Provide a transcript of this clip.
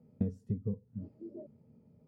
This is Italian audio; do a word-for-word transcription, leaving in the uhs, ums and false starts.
domestico